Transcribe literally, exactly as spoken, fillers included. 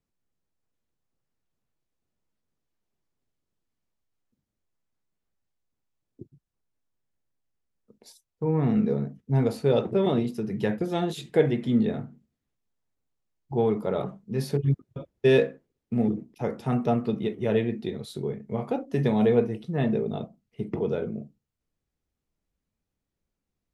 そうなんだよね。なんかそういう頭のいい人って逆算しっかりできんじゃん。ゴールから。で、それをやって、もうた淡々とや、やれるっていうのがすごい。分かっててもあれはできないだろうな。結構誰も。